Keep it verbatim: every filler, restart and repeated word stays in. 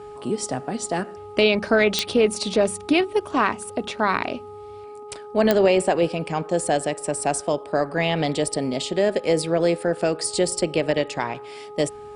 you step by step. They encouraged kids to just give the class a try. One of the ways that we can count this as a successful program and just initiative is really for folks just to give it a try. This